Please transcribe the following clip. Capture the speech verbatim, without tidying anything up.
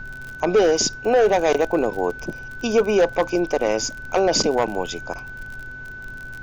A més, no era gaire conegut i hi havia poc interès en la seua música.